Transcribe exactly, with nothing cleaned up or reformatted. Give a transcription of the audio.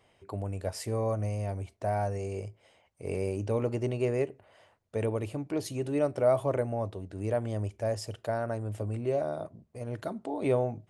comunicaciones, amistades eh, y todo lo que tiene que ver. Pero, por ejemplo, si yo tuviera un trabajo remoto y tuviera mis amistades cercanas y mi familia en el campo, yo